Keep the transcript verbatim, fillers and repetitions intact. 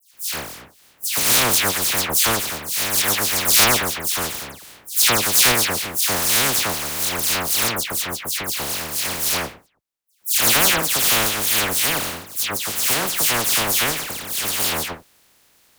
emphasizes yet again that the source of our salvation is the love of